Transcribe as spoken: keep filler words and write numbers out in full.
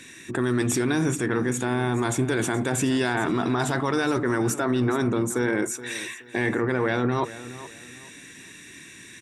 Lo que me mencionas, este, creo que está más interesante así, a- ma- más acorde a lo que me gusta a mí, ¿no? Entonces, eh, creo que le voy a dar una